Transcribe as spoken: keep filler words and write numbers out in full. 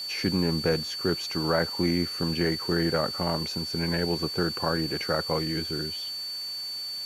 shouldn't embed scripts directly from jQuery dot com since it enables a third party to track all users.